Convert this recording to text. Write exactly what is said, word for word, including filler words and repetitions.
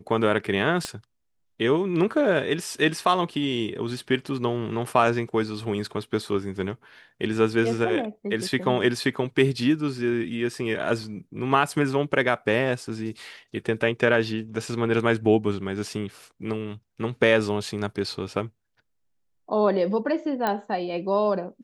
quando eu era criança, eu nunca. Eles, eles falam que os espíritos não, não fazem coisas ruins com as pessoas, entendeu? Eles às Eu vezes é, também eles acredito ficam, nisso. eles ficam perdidos e, e, assim, as- no máximo eles vão pregar peças e, e tentar interagir dessas maneiras mais bobas, mas assim, f- não, não pesam assim na pessoa, sabe? Olha, vou precisar sair agora,